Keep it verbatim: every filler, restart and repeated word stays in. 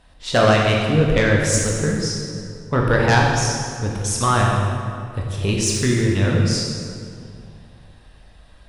Shall I make you a pair of slippers? Or perhaps, with a smile, a case for your nose?